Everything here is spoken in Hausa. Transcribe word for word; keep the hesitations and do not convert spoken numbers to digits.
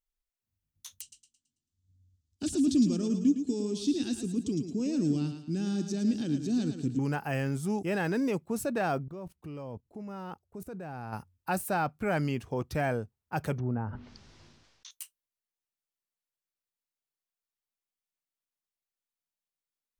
Asibitin Barau Dikko shi ne asibitin koyarwa na Jami'ar Jihar Kaduna a yanzu, yana nan ne kusa da Golf Club kuma kusa da Asa Pyramid Hotel a Kaduna.